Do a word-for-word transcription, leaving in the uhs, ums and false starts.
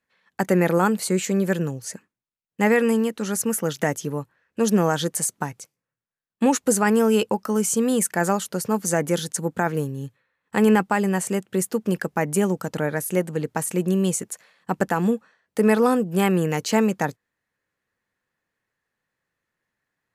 А Тамерлан все еще не вернулся. Наверное, нет уже смысла ждать его, нужно ложиться спать. Муж позвонил ей около семи и сказал, что снова задержится в управлении. Они напали на след преступника по делу, которое расследовали последний месяц, а потому Тамерлан днями и ночами торчал